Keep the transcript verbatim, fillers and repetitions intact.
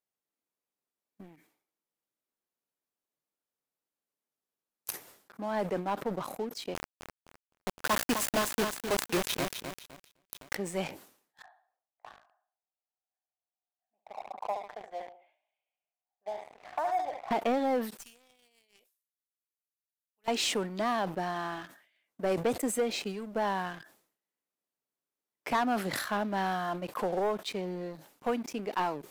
כמו האדמה פה בחוץ, שכך תצמח לצפות יופי, כזה. מתוך מקום כזה. והשיחה הערב תהיה אולי שונה בהיבט הזה שיהיו בה כמה וכמה מקורות של pointing out.